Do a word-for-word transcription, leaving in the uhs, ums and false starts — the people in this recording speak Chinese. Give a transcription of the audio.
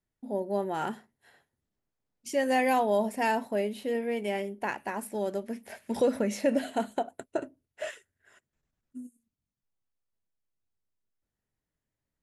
活过吗？现在让我再回去瑞典，打打死我都不不会回去的。